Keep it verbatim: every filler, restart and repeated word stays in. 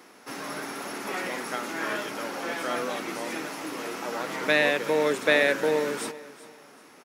Bad boys, bad boys.